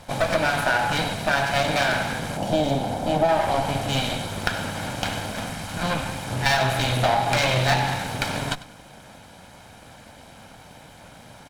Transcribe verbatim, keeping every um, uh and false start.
ผมก็จะมาสาธิตการใช้งานคีย์ Evo โอ ที ที รุ่น แอล สี่สิบสอง เอ และ